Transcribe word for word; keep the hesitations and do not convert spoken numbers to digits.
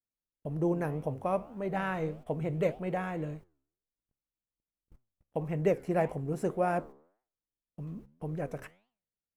ผมดูหนังผมก็ไม่ได้ผมเห็นเด็กไม่ได้เลยผมเห็นเด็กทีไรผมรู้สึกว่าผมผมอยากจะ